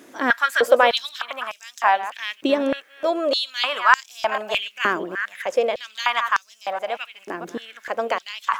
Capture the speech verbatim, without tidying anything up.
อ่าคอนเสิร์ตสบายในห้องพักเป็นยังไงบ้างคะเตียงนุ่มดีไหมหรือว่าแอร์มันเย็นหรือเปล่าค่ะช่วยแนะนำได้นะคะเราจะได้ปรับปรุงตามที่ลูกค้าต้องการได้ค่ะ